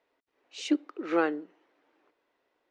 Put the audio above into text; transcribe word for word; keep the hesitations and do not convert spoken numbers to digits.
शुक्रान।